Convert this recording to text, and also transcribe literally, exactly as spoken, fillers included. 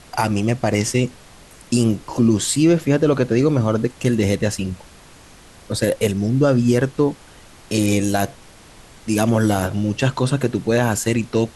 a mí me parece, inclusive, fíjate lo que te digo, mejor de- que el de G T A cinco. O sea, el mundo abierto, eh, la, digamos, las muchas cosas que tú puedes hacer y todo